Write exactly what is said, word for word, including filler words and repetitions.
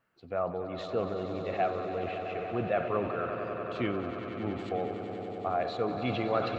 is available, you still really need to have a relationship with that broker to move forward. Uh, so D J, you want to